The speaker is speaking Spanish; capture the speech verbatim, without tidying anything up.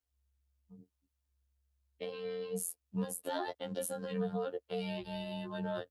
Eh, me está empezando a ir mejor. Eh, bueno,